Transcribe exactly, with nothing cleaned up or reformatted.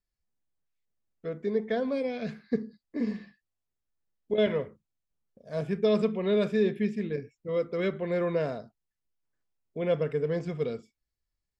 pero tiene cámara. Bueno, así te vas a poner así difíciles. Te voy, te voy a poner una, una para que también sufras.